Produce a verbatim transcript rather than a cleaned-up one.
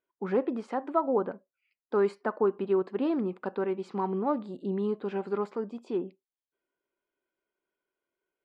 уже пятьдесят два года, то есть такой период времени, в который весьма многие имеют уже взрослых детей.